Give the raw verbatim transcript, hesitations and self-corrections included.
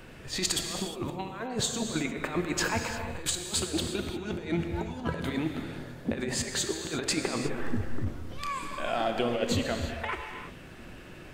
Sidste spørgsmål. Hvor mange Superliga-kampe i træk kan F C Nordsjælland spille på udebane uden at vinde? Er det seks, otte eller ti kampe? Ja, det må være ti kampe.